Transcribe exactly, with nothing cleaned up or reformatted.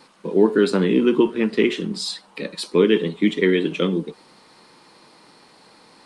But workers on illegal plantations get exploited in huge areas of jungle.